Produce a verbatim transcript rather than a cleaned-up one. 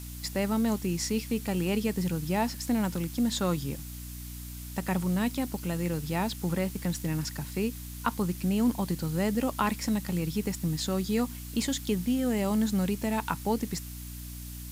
Πιστεύαμε ότι εισήχθη η καλλιέργεια της ροδιάς στην Ανατολική Μεσόγειο. Τα καρβουνάκια από κλαδί ροδιάς που βρέθηκαν στην ανασκαφή αποδεικνύουν ότι το δέντρο άρχισε να καλλιεργείται στη Μεσόγειο ίσως και δύο αιώνες νωρίτερα από ό,τι πιστεύουμε.